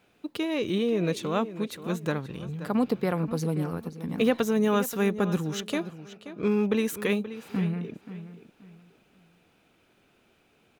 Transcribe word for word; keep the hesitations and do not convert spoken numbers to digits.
Окей, и начала путь к выздоровлению. Кому ты первым позвонила в этот момент? Я позвонила своей подружке, м, близкой. Мгм.